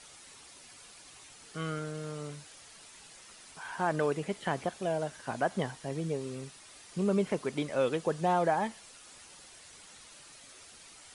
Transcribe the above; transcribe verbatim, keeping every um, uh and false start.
Ừm, Hà Nội thì khách sạn chắc là, là khá đắt nhỉ, tại vì những nhưng mà mình phải quyết định ở cái quận nào đã.